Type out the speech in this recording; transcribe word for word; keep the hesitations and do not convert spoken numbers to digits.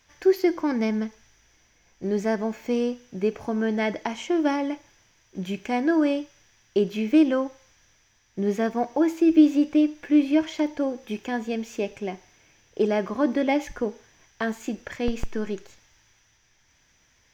tout ce qu'on aime. Nous avons fait des promenades à cheval, du canoë et du vélo. Nous avons aussi visité plusieurs châteaux du quinzième siècle et la grotte de Lascaux, un site préhistorique.